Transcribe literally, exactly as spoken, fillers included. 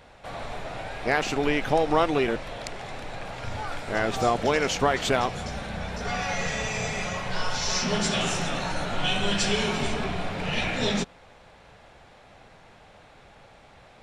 National League home run leader, as Valbuena strikes out. Number two.